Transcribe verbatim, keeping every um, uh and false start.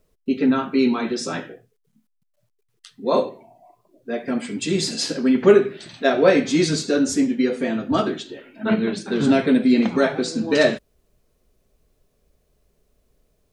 he cannot be my disciple. Whoa, that comes from Jesus. When you put it that way, Jesus doesn't seem to be a fan of Mother's Day. I mean, there's, there's not going to be any breakfast in bed